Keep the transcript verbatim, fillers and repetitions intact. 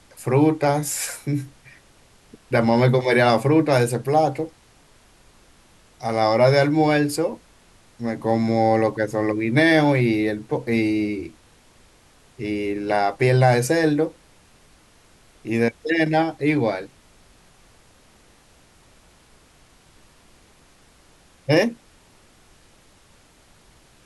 frutas. Después me comería la fruta de ese plato. A la hora de almuerzo, me como lo que son los guineos y, el, po- y, y la pierna de cerdo. Y de cena, igual. ¿Eh?